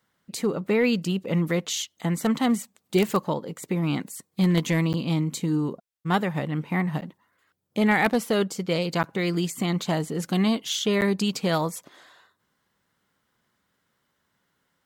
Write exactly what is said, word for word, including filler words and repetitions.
to a very deep and rich and sometimes difficult experience in the journey into motherhood and parenthood. In our episode today, Doctor Elise Sanchez is going to share details